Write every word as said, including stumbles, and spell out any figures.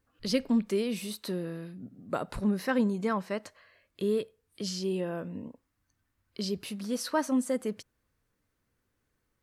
J'ai compté juste euh, bah, pour me faire une idée en fait, et j'ai, euh, j'ai publié soixante-sept épisodes.